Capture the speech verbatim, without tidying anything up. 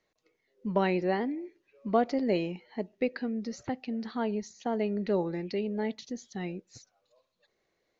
By then, Baudelaire had become the second highest selling doll in the United States.